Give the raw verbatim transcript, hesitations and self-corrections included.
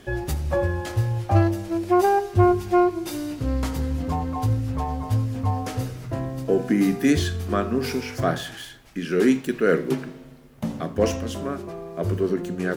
Ο ποιητής Μανούσος Φάσης, η ζωή και το έργο του. Απόσπασμα από το δοκιμιακό.